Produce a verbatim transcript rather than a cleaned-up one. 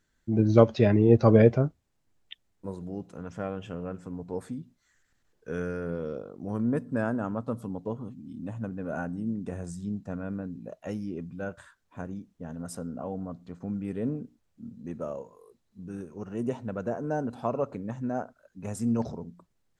بالظبط، يعني ايه طبيعتها؟ مظبوط، انا فعلا شغال في المطافي. آه، مهمتنا يعني عامة في المطافي ان احنا بنبقى قاعدين جاهزين تماما لأي إبلاغ حريق. يعني مثلا اول ما التليفون بيرن بيبقى اوريدي احنا بدأنا نتحرك ان احنا جاهزين نخرج.